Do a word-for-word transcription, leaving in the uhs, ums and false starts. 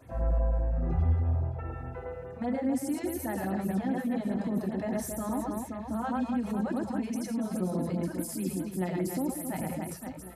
Mesdames, Messieurs, salam et bienvenue à notre cours de persan. Ravi de vous retrouver sur nos ondes. Et tout de suite, la leçon sept.